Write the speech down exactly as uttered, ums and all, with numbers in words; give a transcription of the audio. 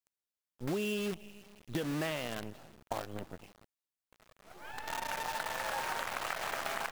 We demand our liberty.